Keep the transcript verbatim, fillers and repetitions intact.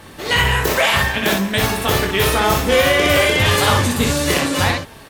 Let it rip! And then make the sucker disappear. Don't you think that's right?